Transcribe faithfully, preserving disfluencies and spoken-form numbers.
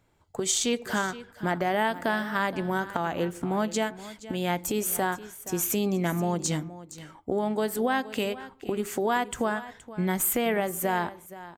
kushika madaraka hadi mwaka wa elfu moja mia tisa tisini na moja. Uongozi wake ulifuatwa na sera za